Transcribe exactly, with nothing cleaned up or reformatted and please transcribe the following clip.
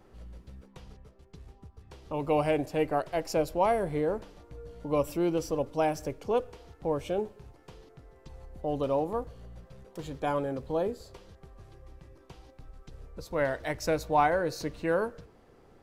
We'll go ahead and take our excess wire here. We'll go through this little plastic clip portion, hold it over, push it down into place. This way our excess wire is secure.